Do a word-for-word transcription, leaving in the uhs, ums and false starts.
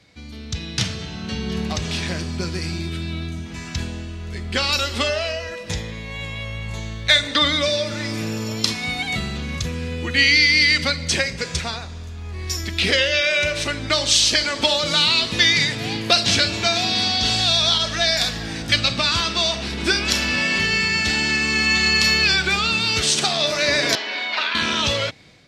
I can't believe the God of earth and glory would even take the time to care for no sinner boy like me. But you know, I read in the Bible the little story.